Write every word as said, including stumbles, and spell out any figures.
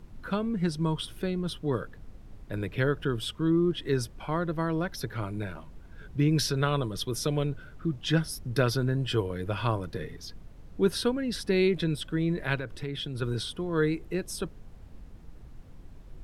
come his most famous work, and the character of Scrooge is part of our lexicon now, being synonymous with someone who just doesn't enjoy the holidays. With so many stage and screen adaptations of this story, it's a